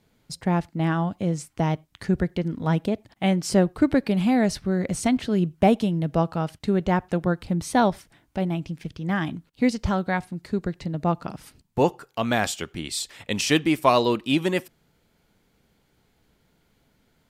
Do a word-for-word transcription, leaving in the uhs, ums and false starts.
draft now is that Kubrick didn't like it. And so Kubrick and Harris were essentially begging Nabokov to adapt the work himself by nineteen fifty-nine. Here's a telegraph from Kubrick to Nabokov. Book a masterpiece and should be followed even if